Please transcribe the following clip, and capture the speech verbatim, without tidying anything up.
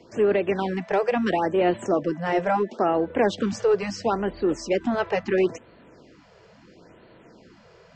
U regionalni program radija Slobodna Evropa. U praškom studiju s vama su Svjetlana Petrović